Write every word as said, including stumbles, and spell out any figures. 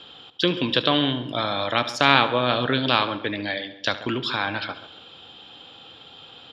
ซึ่งผมจะต้องเอ่อรับทราบว่าเรื่องราวมันเป็นยังไงจากคุณลูกค้านะครับ